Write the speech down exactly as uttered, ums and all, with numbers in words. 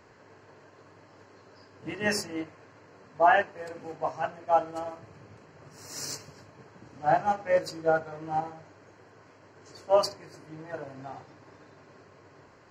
धीरे से बाएं पैर को बाहर निकालना, दाहिना पैर सीधा करना, स्वस्थ की स्थिति में रहना।